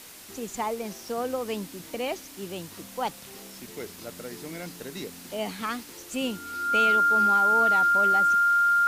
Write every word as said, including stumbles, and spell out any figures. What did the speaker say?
Sí, salen solo veintitrés y veinticuatro. Sí, pues, la tradición eran tres días. Ajá, sí, pero como ahora por la